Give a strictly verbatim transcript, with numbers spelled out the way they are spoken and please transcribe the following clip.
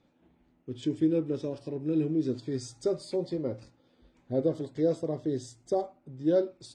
وتشوفينا البنات راه قربنا للهميزات، فيه ستة سنتيمتر، هذا في القياس راه فيه ستة ديال